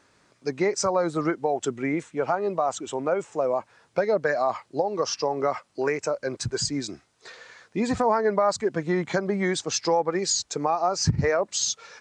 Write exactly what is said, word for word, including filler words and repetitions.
The gates allows the root ball to breathe. Your hanging baskets will now flower bigger, better, longer, stronger later into the season. The Easy Fill hanging basket can be used for strawberries, tomatoes, herbs,